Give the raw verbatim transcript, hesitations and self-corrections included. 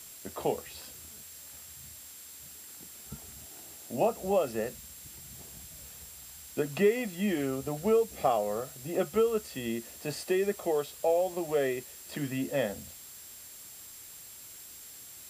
the course. What was it that gave you the willpower, the ability to stay the course all the way to the end?